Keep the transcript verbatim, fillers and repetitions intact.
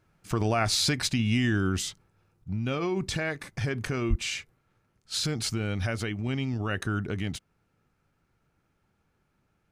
for the last sixty years. No Tech head coach since then has a winning record against